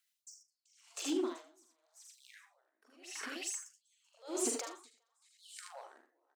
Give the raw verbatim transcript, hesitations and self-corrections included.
T-miles. Clear space. Close it down.